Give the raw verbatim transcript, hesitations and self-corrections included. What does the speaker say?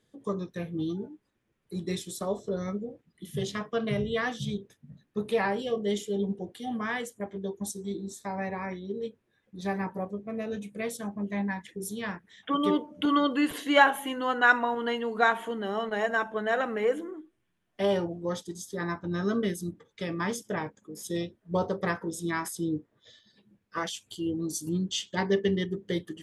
quando eu termino, e deixo só o frango, e fecho a panela e agito. Porque aí eu deixo ele um pouquinho mais para poder conseguir esfalear ele já na própria panela de pressão, quando terminar de cozinhar. Tu não, Porque... tu não desfia assim no, na mão nem no garfo, não, né? Na panela mesmo? É, eu gosto de desfiar na panela mesmo, porque é mais prático. Você bota para cozinhar assim, acho que uns vinte, a depender do peito de